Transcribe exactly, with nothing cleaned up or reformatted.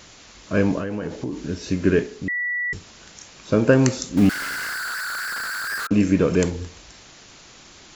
I, I might put a cigarette. Sometimes we live without them.